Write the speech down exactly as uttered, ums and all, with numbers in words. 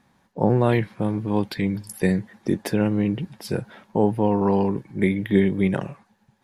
Online fan voting then determined the overall league winner.